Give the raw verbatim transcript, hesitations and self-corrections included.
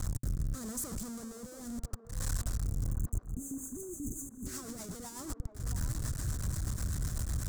อ่านหนังสือพิมพ์วันนี้ด้วยข่าวใหญ่ไปแล้ว